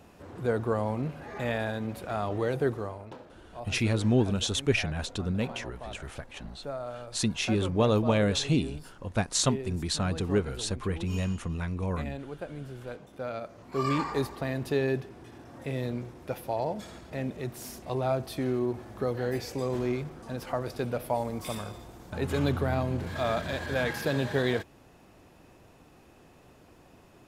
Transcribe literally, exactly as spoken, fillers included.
They're grown and uh, where they're grown. And she has more than a suspicion as to the nature of his reflections, since she is well aware as he of that something besides a river separating them from Llangorren. And what that means is that the, the wheat is planted in the fall, and it's allowed to grow very slowly, and it's harvested the following summer. It's in the ground uh, that extended period of